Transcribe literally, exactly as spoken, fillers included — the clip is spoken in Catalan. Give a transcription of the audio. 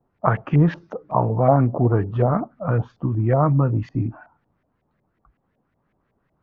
Aquest el va encoratjar a estudiar medicina.